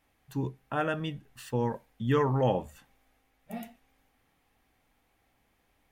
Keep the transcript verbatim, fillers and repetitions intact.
to Alameda for your love.